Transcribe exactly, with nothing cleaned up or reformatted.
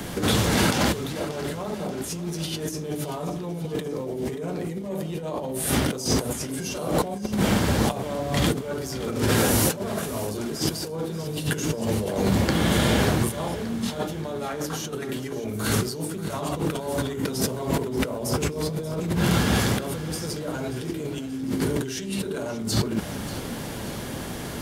Und die Amerikaner beziehen sich jetzt in den Verhandlungen mit den Europäern immer wieder auf das pazifische Abkommen, aber über diese Dauerklausel ist bis heute noch nicht gesprochen worden. Warum hat die malaysische Regierung so viel Nachdruck darauf gelegt, dass Tabakprodukte ausgeschlossen werden? Dafür müssen Sie einen Blick in die Geschichte der Handelspolitik